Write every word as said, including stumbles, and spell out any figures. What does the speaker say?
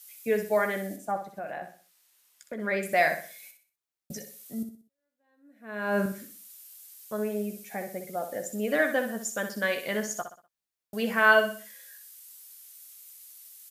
He was born in South Dakota and raised there. Neither of them have, let me try to think about this. Neither of them have spent a night in a stall. We have